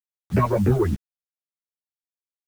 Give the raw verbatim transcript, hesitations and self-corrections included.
Baba Booey.